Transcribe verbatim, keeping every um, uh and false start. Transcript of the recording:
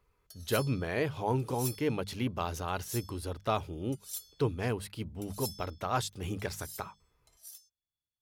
جب میں Hong Kong کے مچھلی بازار سے گزرتا ہوں تو میں اس کی بو کو برداشت نہیں کر سکتا۔